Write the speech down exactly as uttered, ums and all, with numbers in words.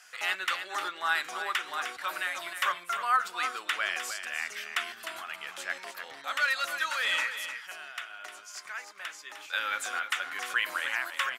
End of the Northern Line, Northern Line, coming at you from largely the west, actually, if you want to get technical. I'm ready, let's do it! Uh, it's a Skype message. Oh, that's not a good frame rate.